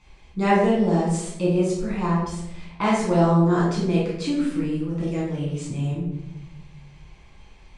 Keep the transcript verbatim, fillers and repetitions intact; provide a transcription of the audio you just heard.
Nevertheless, it is perhaps as well not to make too free with a young lady's name.